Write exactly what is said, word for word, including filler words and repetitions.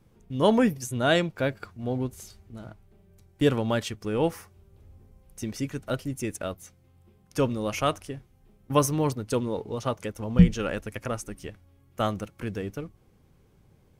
Но мы знаем, как могут на первом матче плей-офф Team Secret отлететь от темной лошадки. Возможно, темная лошадка этого мейджора это как раз таки Thunder Predator.